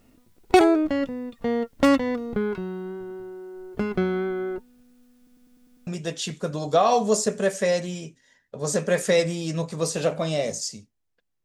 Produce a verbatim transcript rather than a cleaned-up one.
Comida típica do lugar ou você prefere, você prefere no que você já conhece?